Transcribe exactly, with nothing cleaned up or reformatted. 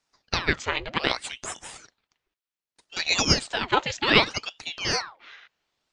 Het zijn de beleidscrisis. Dat is de